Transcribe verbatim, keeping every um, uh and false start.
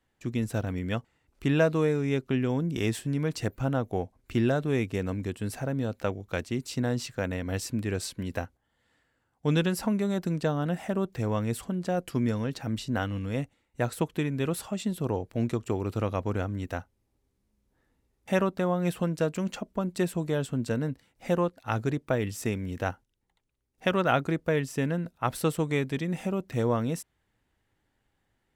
죽인 사람이며 빌라도에 의해 끌려온 예수님을 재판하고 빌라도에게 넘겨준 사람이었다고까지 지난 시간에 말씀드렸습니다. 오늘은 성경에 등장하는 헤롯 대왕의 손자 두 명을 잠시 나눈 후에 약속드린 대로 서신서로 본격적으로 들어가 보려 합니다. 헤롯 대왕의 손자 중 첫 번째 소개할 손자는 헤롯 아그리파 일 세입니다. 헤롯 아그리파 일 세는 앞서 소개해드린 헤롯 대왕의